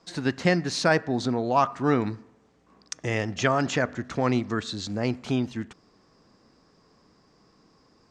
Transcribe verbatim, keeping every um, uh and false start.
to the ten disciples in a locked room, and John chapter twenty, verses nineteen through twenty.